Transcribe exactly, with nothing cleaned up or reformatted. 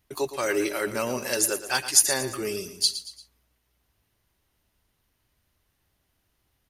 The political party are known as the Pakistan Greens.